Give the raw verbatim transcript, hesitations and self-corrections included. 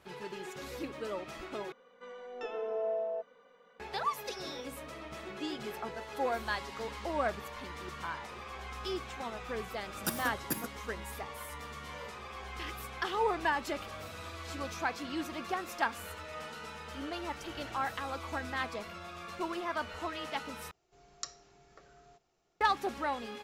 for these cute little po- Those thingies! These are the four magical orbs, Pinkie Pie. Each one represents magic of a princess. That's our magic! She will try to use it against us. You may have taken our Alicorn magic, but we have a pony that can... Delta Brony!